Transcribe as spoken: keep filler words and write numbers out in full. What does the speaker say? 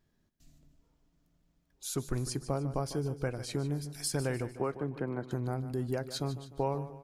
Su principal base de operaciones es el Aeropuerto Internacional de Jacksonport,